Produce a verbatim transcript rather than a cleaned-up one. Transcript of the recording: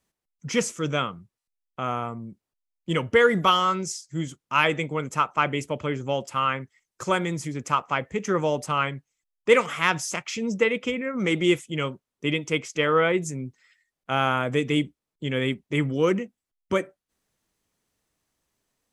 just for them. Um, you know, Barry Bonds, who's I think one of the top five baseball players of all time, Clemens, who's a top five pitcher of all time, they don't have sections dedicated to them. Maybe if, you know, they didn't take steroids and uh, they, they, you know, they, they would, but